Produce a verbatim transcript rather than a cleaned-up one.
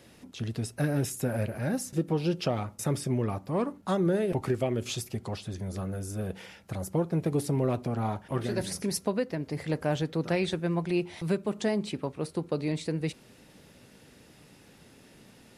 czyli to jest E S C R S, wypożycza sam symulator, a my pokrywamy wszystkie koszty związane z transportem tego symulatora. Przede wszystkim z pobytem tych lekarzy tutaj, tak, żeby mogli wypoczęci po prostu podjąć ten wysiłek.